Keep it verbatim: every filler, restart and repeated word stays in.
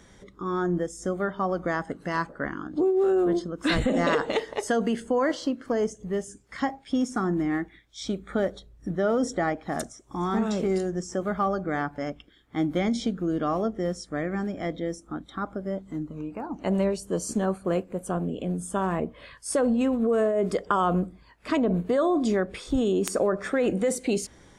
on the silver holographic background, Woo-woo. which looks like that. So before she placed this cut piece on there, she put those die cuts onto right. the silver holographic, and then she glued all of this right around the edges on top of it, and there you go. And there's the snowflake that's on the inside. So you would um, kind of build your piece or create this piece